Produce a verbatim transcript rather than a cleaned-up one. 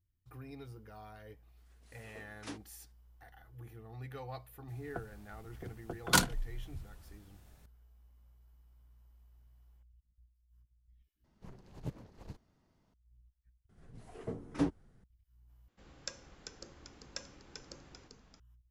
green as a guy, and we can only go up from here, and now there's going to be real expectations next season.